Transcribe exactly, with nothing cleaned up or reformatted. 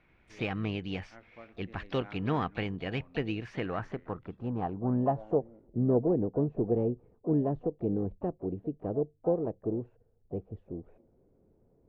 a medias. El pastor que no aprende a despedirse lo hace porque tiene algún lazo no bueno con su grey, un lazo que no está purificado por la cruz de Jesús.